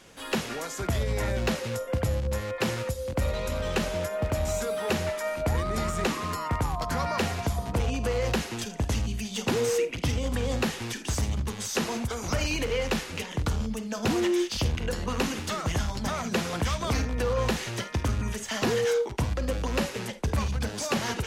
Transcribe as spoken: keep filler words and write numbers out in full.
Once again, simple and easy. Oh, come on. Baby, turn the T V on, say the jamming to the sample song. Lady, got it going on, shaking the booty, do it all night long. You know that the groove is hot, we're pumping the bump and let the beat don't stop.